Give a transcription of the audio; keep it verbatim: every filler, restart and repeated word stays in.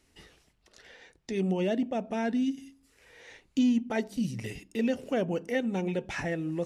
Temo ya dipapadi e ipakile e le kgwebo e nang le phaello